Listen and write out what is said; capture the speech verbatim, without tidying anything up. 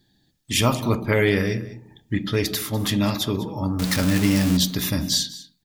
Jacques Laperriere replaced Fortunato on the Canadiens' defense.